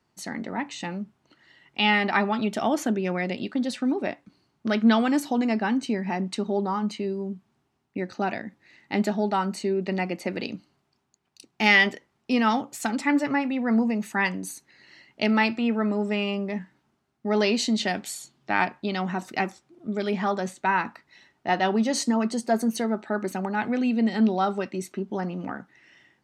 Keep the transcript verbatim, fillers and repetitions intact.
a certain direction. And I want you to also be aware that you can just remove it. Like, no one is holding a gun to your head to hold on to your clutter and to hold on to the negativity. And, you know, sometimes it might be removing friends. It might be removing relationships that, you know, have, have really held us back. That, that we just know it just doesn't serve a purpose and we're not really even in love with these people anymore.